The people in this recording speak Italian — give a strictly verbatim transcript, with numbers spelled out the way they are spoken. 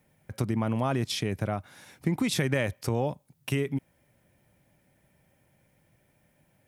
dei manuali eccetera. Fin qui ci hai detto che